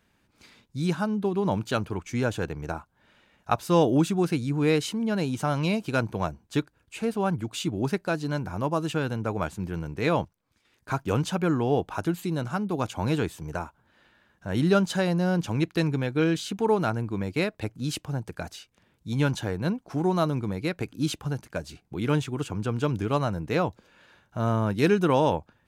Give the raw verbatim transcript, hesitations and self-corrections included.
이 한도도 넘지 않도록 주의하셔야 됩니다. 앞서 오십오 세 이후에 십 년의 이상의 기간 동안, 즉 최소한 육십오 세까지는 나눠 받으셔야 된다고 말씀드렸는데요. 각 연차별로 받을 수 있는 한도가 정해져 있습니다. 일 년 차에는 적립된 금액을 십으로 나눈 금액의 백이십 퍼센트까지, 이 년 차에는 구로 나눈 금액의 백이십 퍼센트까지 뭐 이런 식으로 점점점 늘어나는데요. 어, 예를 들어